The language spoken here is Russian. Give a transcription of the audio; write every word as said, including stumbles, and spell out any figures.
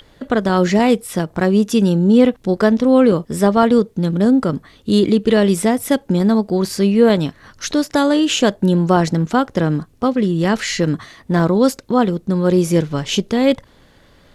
Продолжается проведение мер по контролю за валютным рынком и либерализация обменного курса юаня, что стало еще одним важным фактором, повлиявшим на рост валютного резерва, считает